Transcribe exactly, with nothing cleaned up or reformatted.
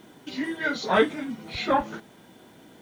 Genius, I can shock